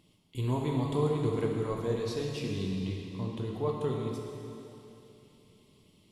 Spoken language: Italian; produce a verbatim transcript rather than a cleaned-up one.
I nuovi motori dovrebbero avere sei cilindri, contro i quattro iniziali.